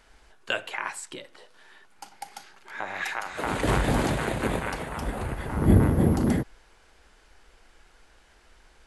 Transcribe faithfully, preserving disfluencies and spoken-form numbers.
The casket.